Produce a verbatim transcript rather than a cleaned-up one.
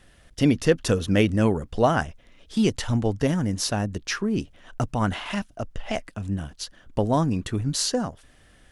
Timmy Tiptoes made no reply. He had tumbled down inside the tree upon half a peck of nuts belonging to himself.